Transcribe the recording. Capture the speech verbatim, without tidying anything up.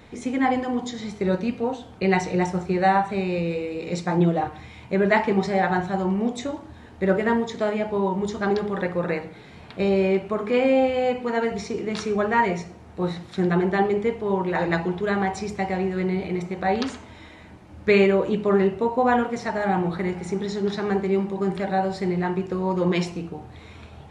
Siguen habiendo muchos estereotipos en la, en la sociedad eh, española. Es verdad que hemos avanzado mucho, pero queda mucho todavía por, mucho camino por recorrer. Eh, ¿Por qué puede haber desigualdades? Pues fundamentalmente por la, la cultura machista que ha habido en, en este país, pero y por el poco valor que se ha dado a las mujeres, que siempre se nos han mantenido un poco encerrados en el ámbito doméstico.